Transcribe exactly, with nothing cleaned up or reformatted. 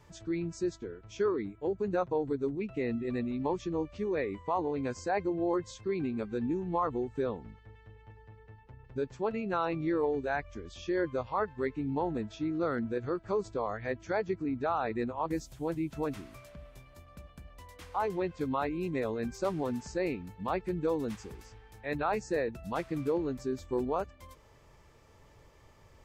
Screen sister, Shuri, opened up over the weekend in an emotional Q and A following a SAG Awards screening of the new Marvel film. The twenty-nine-year-old actress shared the heartbreaking moment she learned that her co-star had tragically died in August twenty twenty. "I went to my email and someone saying, 'My condolences.' And I said, 'My condolences for what?'